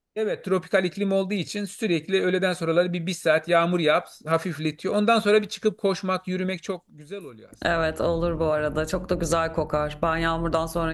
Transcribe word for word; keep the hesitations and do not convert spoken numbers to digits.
Evet, tropikal iklim olduğu için sürekli öğleden sonraları bir bir saat yağmur yağıp hafifletiyor. Ondan sonra bir çıkıp koşmak, yürümek çok güzel oluyor aslında. Evet olur bu arada. Çok da güzel kokar. Ben yağmurdan sonra